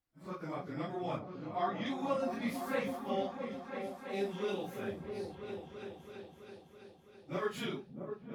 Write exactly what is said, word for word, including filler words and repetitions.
Put them up there. Number one, are you willing to be faithful in little things? Number two,